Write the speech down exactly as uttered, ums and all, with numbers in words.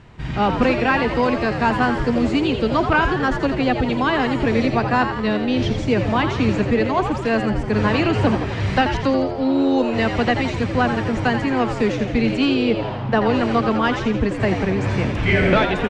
проиграли только казанскому «Зениту». Но, правда, насколько я понимаю, они провели пока меньше всех матчей из-за переносов, связанных с коронавирусом. Так что у подопечных Пламена Константинова все еще впереди и довольно много матчей им предстоит провести. Да,